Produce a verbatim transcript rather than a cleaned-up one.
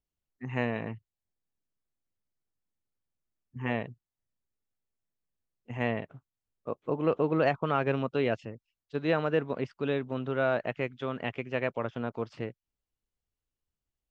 হ্যাঁ, হ্যাঁ, হ্যাঁ। ও- ওগুলো ওগুলো এখনো আগের মতোই আছে। যদিও আমাদের ব- স্কুলের বন্ধুরা এক একজন এক এক জায়গায় পড়াশোনা করছে।